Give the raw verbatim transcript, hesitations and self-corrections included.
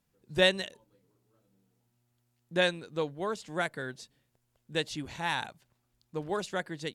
then then the worst records that you have, the worst records that